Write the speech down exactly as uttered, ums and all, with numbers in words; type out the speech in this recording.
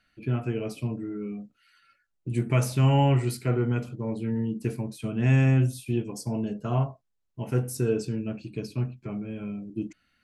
depuis l'intégration du, du patient jusqu'à le mettre dans une unité fonctionnelle, suivre son état. En fait, c'est c'est une application qui permet euh, de